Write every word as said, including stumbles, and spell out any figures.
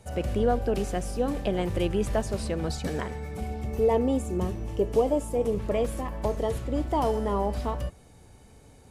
respectiva autorización en la entrevista socioemocional, la misma que puede ser impresa o transcrita a una hoja